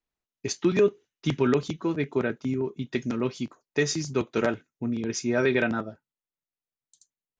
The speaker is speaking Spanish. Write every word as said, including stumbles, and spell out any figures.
Estudio Tipológico, Decorativo y Tecnológico, tesis doctoral, Universidad de Granada.